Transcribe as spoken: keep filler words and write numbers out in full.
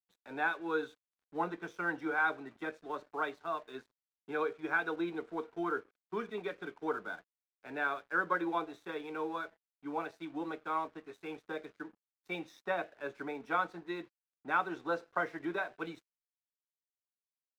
And that was one of the concerns you have when the Jets lost Bryce Huff is, you know, if you had the lead in the fourth quarter, who's going to get to the quarterback? And now everybody wanted to say, you know what, you want to see Will McDonald take the same step as, same step as Jermaine Johnson did. Now there's less pressure to do that, but he's